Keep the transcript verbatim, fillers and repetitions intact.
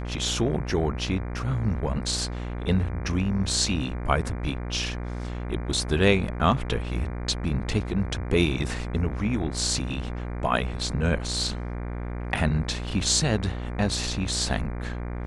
She saw Georgie drown once in a dream sea by the beach. It was the day after he had been taken to bathe in a real sea by his nurse. And he said as he sank,